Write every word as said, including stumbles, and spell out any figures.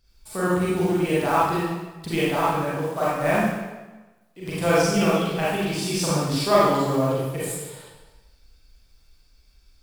for people to be adopted, to be adopted that look like them. Because, you know, I think you see someone who struggles, or like, if